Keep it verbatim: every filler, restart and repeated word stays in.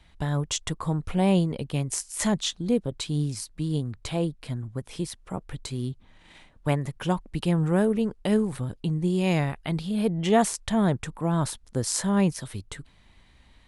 about to complain against such liberties being taken with his property, when the clock began rolling over in the air, and he had just time to grasp the sides of it to